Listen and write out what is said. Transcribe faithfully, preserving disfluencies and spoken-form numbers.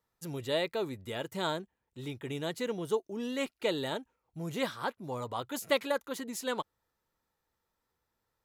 म्हज्या एका विद्यार्थ्यान लिंक्डइनाचेर म्हजो उल्लेख केल्ल्यान म्हजे हात मळबाकच तेंकल्यात कशें दिसलें म्हाका.